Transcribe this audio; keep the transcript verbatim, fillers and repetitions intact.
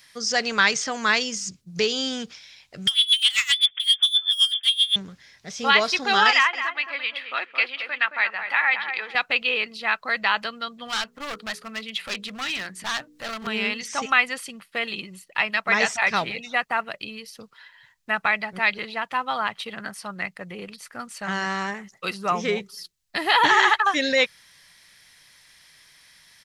os animais são mais bem... Assim, eu acho que foi o horário também que a gente foi, porque a gente foi na parte da tarde, eu já peguei eles já acordados andando de um lado pro outro, mas quando a gente foi de manhã, sabe? Pela manhã hum, eles estão mais assim, felizes. Aí na parte mais da tarde calma. Ele já tava, isso, na parte da tarde ele já tava lá, tirando a soneca dele, descansando, ah, depois do almoço. Que legal.